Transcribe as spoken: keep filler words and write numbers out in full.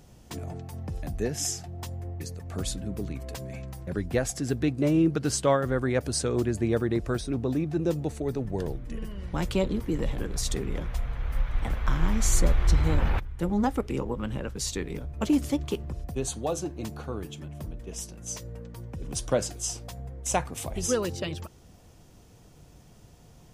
You know, and this is the person who believed in me. Every guest is a big name, but the star of every episode is the everyday person who believed in them before the world did. Why can't you be the head of the studio? And I said to him, there will never be a woman head of a studio. What are you thinking? This wasn't encouragement from a distance. It was presence. Sacrifice. He really changed my